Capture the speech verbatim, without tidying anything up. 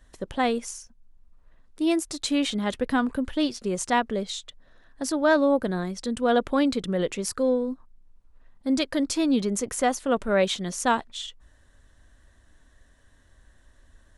the place. The institution had become completely established as a well-organised and well-appointed military school, and it continued in successful operation as such.